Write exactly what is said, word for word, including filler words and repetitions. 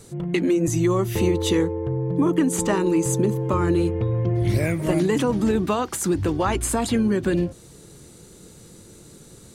It means your future. Morgan Stanley Smith Barney. The little blue box with the white satin ribbon.